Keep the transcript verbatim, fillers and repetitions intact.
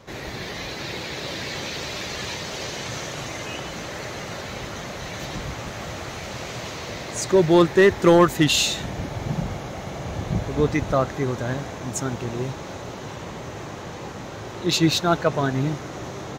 इसको बोलते त्रोड़ फिश, तो बहुत ही ताकती होता है इंसान के लिए। ये शीशनाग का पानी है।